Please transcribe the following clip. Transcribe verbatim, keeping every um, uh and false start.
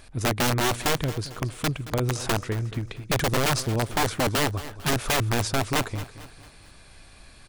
As I gained my feet, I was confronted by the sentry on duty. Into the arsenal of his revolver, I found myself looking.